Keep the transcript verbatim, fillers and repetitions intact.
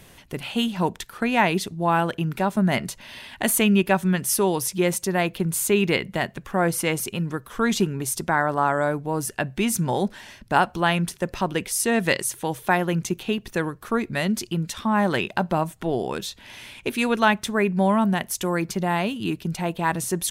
that he helped create while in government. A senior government source yesterday conceded that the process in recruiting Mister Barilaro was abysmal, but blamed the public service for failing to keep the recruitment entirely above board. If you would like to read more on that story today, you can take out a subscription